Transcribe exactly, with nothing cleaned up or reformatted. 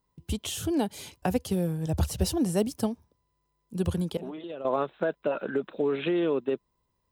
Pitchoun, avec euh, la participation des habitants de Bruniquel. Oui, alors en fait, le projet au départ,